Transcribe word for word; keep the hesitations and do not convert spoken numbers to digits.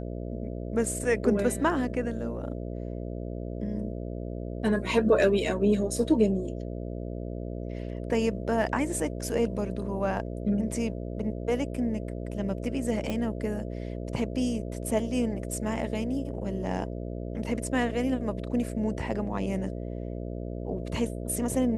بس كنت بسمعها كده اللي هو مم. وانا بحبه قوي قوي، هو صوته جميل. طيب آه، عايزة أسألك سؤال برضو. هو مم. انتي بالنسبة لك انك لما بتبقي زهقانة وكده بتحبي تتسلي انك تسمعي اغاني، ولا بتحبي تسمعي اغاني لما بتكوني في مود حاجة معينة وبتحسي مثلا